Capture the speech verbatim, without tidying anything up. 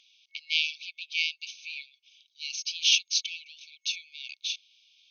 and now he began to fear lest he should startle her too much.